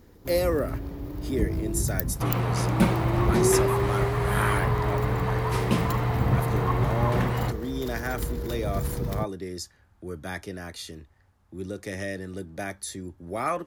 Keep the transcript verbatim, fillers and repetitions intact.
era here inside studios. Myself and my ride partner, after a long three and a half week layoff for the holidays, we're back in action. We look ahead and look back to wild